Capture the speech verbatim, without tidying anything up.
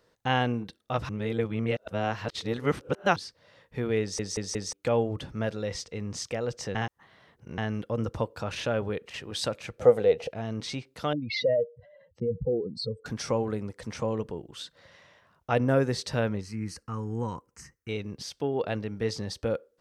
And I've had we met with that, who is, is is is gold medalist in skeleton, and on the podcast show, which was such a privilege. And she kindly shared the importance of controlling the controllables. I know this term is used a lot in sport and in business, but